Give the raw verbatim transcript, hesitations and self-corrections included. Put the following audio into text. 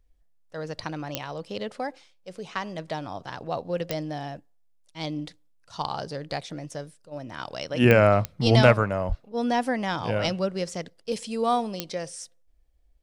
there was a ton of money allocated for. If we hadn't have done all that, what would have been the end cause or detriments of going that way? Like, yeah, we'll know, never know. We'll never know. Yeah. And would we have said, if you only just